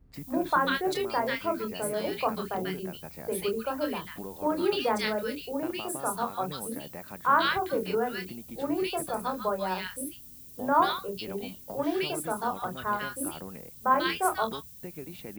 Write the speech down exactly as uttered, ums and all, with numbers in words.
ମୁଁ ପାଞ୍ଚଟି ତାରିଖ ବିଷୟରେ କହିପାରିବି, ସେଗୁଡ଼ିକ ହେଲା କୋଡ଼ିଏ ଜାନୁଆରୀ ଉଣେଇଶଶହ ଅଶୀ, ଆଠ ଫେବୃଆରୀ ଉଣେଇଶଶହ ବୟାଅଶୀ, ନଅ ଏପ୍ରିଲ ଉଣେଇଶଶହ ଅଠାଅଶୀ, ବାଇଶ